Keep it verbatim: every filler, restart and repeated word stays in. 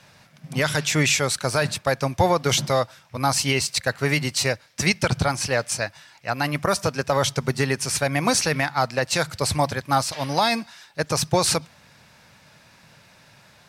Я хочу еще сказать по этому поводу, что у нас есть, как вы видите, Twitter-трансляция. И она не просто для того, чтобы делиться своими мыслями, а для тех, кто смотрит нас онлайн, это способ